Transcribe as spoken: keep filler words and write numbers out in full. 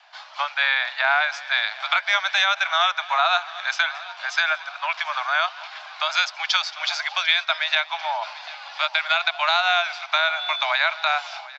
donde ya este, pues prácticamente ya va terminando la temporada, es el, es el último torneo, entonces muchos, muchos equipos vienen también ya como a terminar la temporada, disfrutar en Puerto Vallarta.